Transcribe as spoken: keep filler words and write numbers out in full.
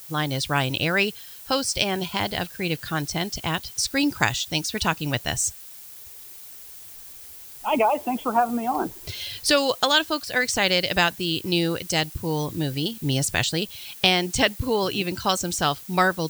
Line is Ryan Arey, host and head of creative content at Screen Crush. Thanks for talking with us. Hi, guys. Thanks for having me on. So a lot of folks are excited about the new Deadpool movie, me especially, and Deadpool even calls himself Marvel